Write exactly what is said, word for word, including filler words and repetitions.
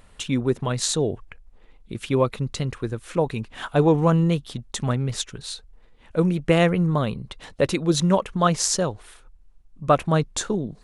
to you with my sword. If you are content with a flogging, I will run naked to my mistress. Only bear in mind that it was not myself, but my tool